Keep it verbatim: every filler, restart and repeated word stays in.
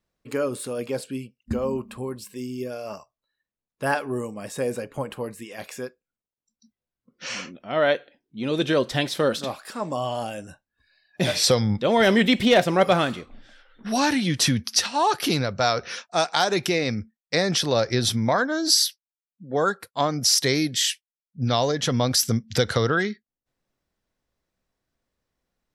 Go, so I guess we go towards the uh, that room, I say as I point towards the exit. All right. You know the drill. Tanks first. Oh, come on. Some... Don't worry, I'm your D P S. I'm right behind you. What are you two talking about? Uh, out of game, Angela, is Marna's work on stage knowledge amongst the, the coterie?